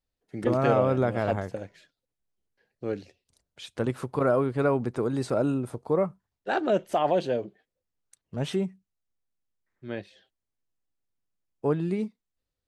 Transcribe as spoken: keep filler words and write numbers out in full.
في طب انا انجلترا اقول يعني، لك على حاجه. حادثة اكشن. قول لي. مش انت ليك في الكوره قوي كده وبتقول لي سؤال في الكوره؟ لا ما تصعبهاش قوي. ماشي. ماشي. قول لي